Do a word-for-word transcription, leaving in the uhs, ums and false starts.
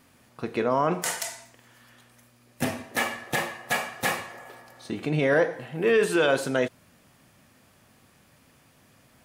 Click it on so you can hear it. And it is uh, it's a nice